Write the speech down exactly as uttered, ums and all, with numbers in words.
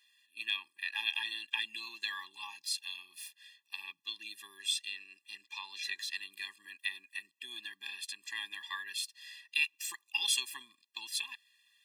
you know, I, I, I know there are lots of uh, believers in, in politics and in government and, and doing their best and trying their hardest, and for, also from both sides.